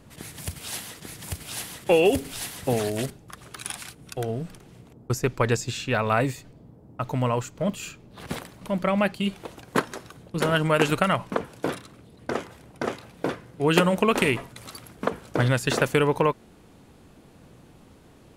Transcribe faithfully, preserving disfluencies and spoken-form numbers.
Ou, ou, ou, você pode assistir a live, acumular os pontos, comprar uma aqui, usando as moedas do canal. Hoje eu não coloquei, mas na sexta-feira eu vou colocar.